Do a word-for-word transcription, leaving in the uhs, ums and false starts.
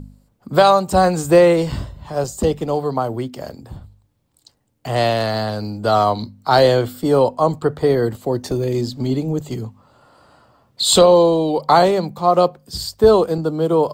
Valentine's Day has taken over my weekend, and um, I feel unprepared for today's meeting with you. So I am caught up still in the middle